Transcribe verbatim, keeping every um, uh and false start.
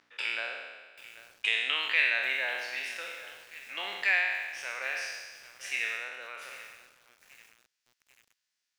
que nunca en la vida has visto, nunca sabrás si de verdad la vas a